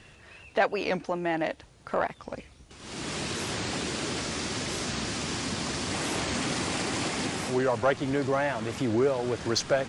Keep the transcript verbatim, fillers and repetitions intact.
that we implement it correctly. We are breaking new ground, if you will, with respect